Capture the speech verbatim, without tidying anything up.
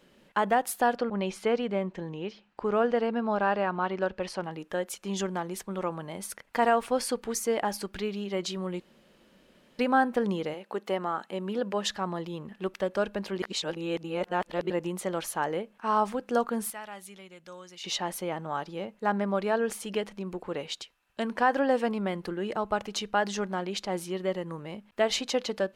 A dat startul unei serii de întâlniri cu rol de rememorare a marilor personalități din jurnalismul românesc care au fost supuse asupririi regimului. Prima întâlnire, cu tema Emil Boșca-Mălin, luptător pentru libertatea credințelor sale, a avut loc în seara zilei de douăzeci și șase ianuarie la Memorialul Sighet din București. În cadrul evenimentului au participat jurnaliști aziri de renume, dar și cercetători